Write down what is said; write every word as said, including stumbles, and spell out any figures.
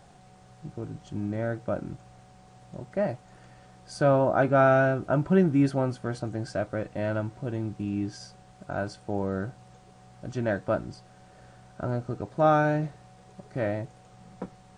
Go to generic button. Okay. So I got, I'm putting these ones for something separate, and I'm putting these as for uh, generic buttons. I'm going to click apply. Okay.